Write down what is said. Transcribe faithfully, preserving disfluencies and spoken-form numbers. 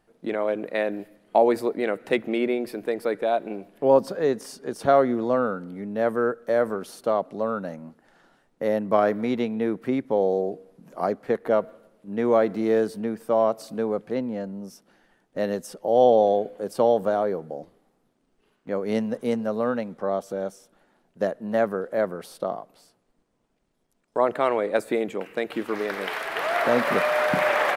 you know, and, and always, you know, take meetings and things like that. And well, it's, it's, it's how you learn. You never, ever stop learning. And by meeting new people, I pick up new ideas, new thoughts, new opinions, and it's all, it's all valuable, you know, in, in the learning process that never, ever stops. Ron Conway, S V Angel, thank you for being here. Thank you.